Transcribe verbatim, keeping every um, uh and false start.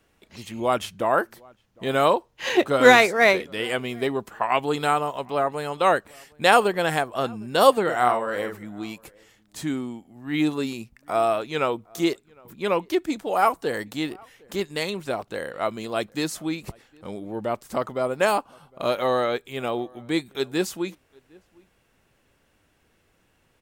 did you watch Dark? You know? Right, right. They, they, I mean, they were probably not on, probably on Dark. Now they're going to have another hour every week to really, uh, you know, get, you know, get people out there, get, get names out there. I mean, like this week, and we're about to talk about it now, uh, or, uh, you know, big, uh, this week,